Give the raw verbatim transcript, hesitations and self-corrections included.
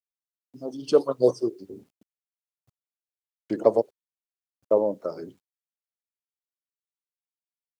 A gente amanhece o dia. Fica à vo- fica à vontade.